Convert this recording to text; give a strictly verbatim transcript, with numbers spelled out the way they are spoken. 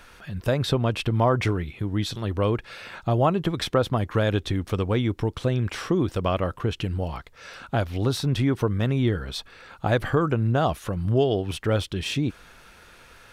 And thanks so much to Marjorie, who recently wrote, I wanted to express my gratitude for the way you proclaim truth about our Christian walk. I have listened to you for many years. I have heard enough from wolves dressed as sheep.